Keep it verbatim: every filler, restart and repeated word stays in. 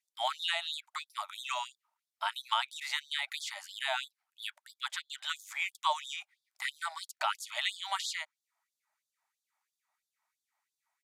Online laptop मागयलो आनी मागीर जेन्ना एका शेजाऱ्याक लॅपटॉपाच्या बदला वीट पावली तेन्ना मात कांचवेलें हांव मातशें.